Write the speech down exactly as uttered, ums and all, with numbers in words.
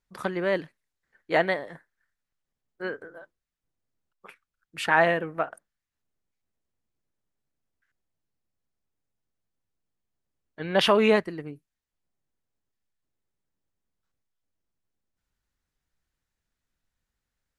خلي بالك يعني. مش عارف بقى. النشويات اللي فيه.